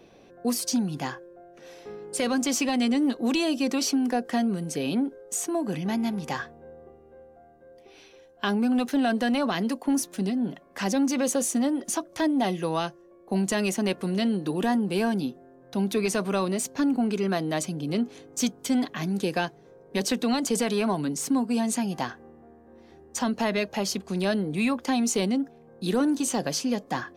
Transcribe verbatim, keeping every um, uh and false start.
오수지입니다. 세 번째 시간에는 우리에게도 심각한 문제인 스모그를 만납니다. 악명 높은 런던의 완두콩스프는 가정집에서 쓰는 석탄 난로와 공장에서 내뿜는 노란 매연이 동쪽에서 불어오는 습한 공기를 만나 생기는 짙은 안개가 며칠 동안 제자리에 머문 스모그 현상이다. 천팔백팔십구 년 뉴욕타임스에는 이런 기사가 실렸다.